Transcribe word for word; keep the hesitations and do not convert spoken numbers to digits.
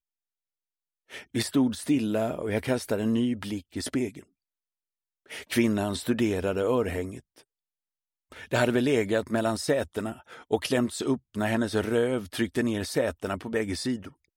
Vi stod stilla och jag kastade en ny blick i spegeln. Kvinnan studerade örhänget. Det hade väl legat mellan sätena och klämts upp när hennes röv tryckte ner sätena på bägge sidor.